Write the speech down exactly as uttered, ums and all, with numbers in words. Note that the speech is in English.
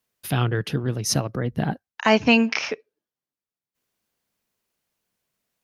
founder to really celebrate that? I think